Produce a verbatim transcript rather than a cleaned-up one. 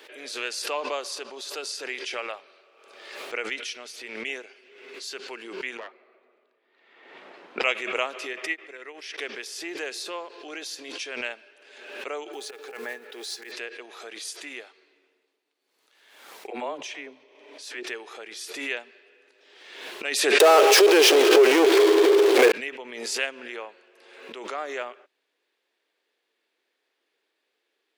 in zvestoba se bosta srečala, pravičnost in mir se poljubila. Dragi bratje, te preroške besede so uresničene prav v zakramentu svete Evharistije. V moči svete Evharistije naj se ta čudežni poljub med nebom in zemljo dogaja